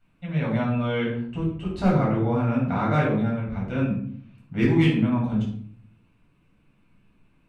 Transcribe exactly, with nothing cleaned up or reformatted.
힘의 영향을 쫓, 쫓아가려고 하는 나가 영향을 받은 외국의 유명한 건축